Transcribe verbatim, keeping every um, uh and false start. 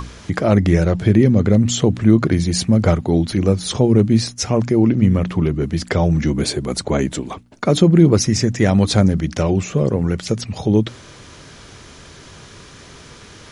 კარგი არაფერია, მაგრამ მსოფლიო კრიზისმა გარკვეულწილად ცხოვრების ცალკეული მიმართულებების გაუმჯობესებაც გვაიძულა. კაცობრიობას ისეთი ამოცანები დაუსვა, რომლებსაც მხოლოდ